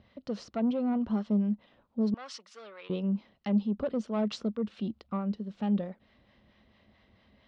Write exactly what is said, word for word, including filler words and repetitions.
The act of sponging on Puffin was most exhilarating, and he put his large slippered feet onto the fender.